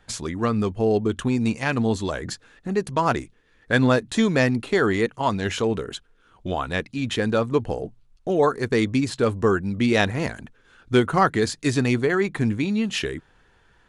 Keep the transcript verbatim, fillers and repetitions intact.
Run the pole between the animal's legs and its body, and let two men carry it on their shoulders, one at each end of the pole, or if a beast of burden be at hand, the carcass is in a very convenient shape.